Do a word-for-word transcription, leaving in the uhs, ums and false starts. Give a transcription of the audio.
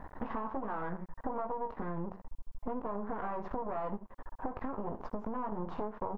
For half an hour her mother returned, and though her eyes were red, her countenance was not uncheerful.